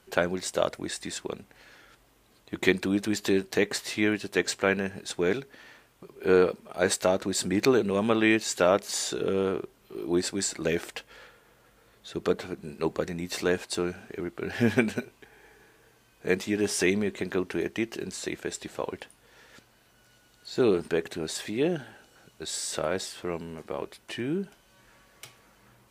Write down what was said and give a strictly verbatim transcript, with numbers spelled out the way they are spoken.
time will start with this one. You can do it with the text here, with the text-spline as well. Uh, I start with middle, and normally it starts uh, with with left. So, but nobody needs left, so everybody. And here the same, you can go to edit and save as default. So back to a sphere, a size from about two.